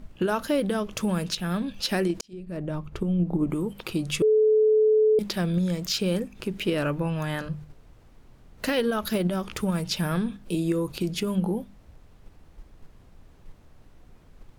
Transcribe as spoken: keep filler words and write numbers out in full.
Loke dog tuacham, chali tiga dog tungudu kijo mita mia achiel kipiero abong'wen. Ka iloke dog tuacham iyo kijungu